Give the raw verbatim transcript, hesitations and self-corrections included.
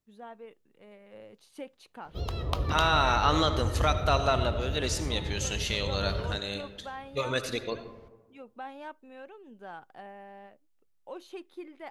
güzel bir e, çiçek çıkar. Ha, anladım. Fraktallarla böyle resim mi yapıyorsun şey olarak, Yok hani yok ben geometrik ol. yapmıyorum. Yok ben yapmıyorum da e, o şekilde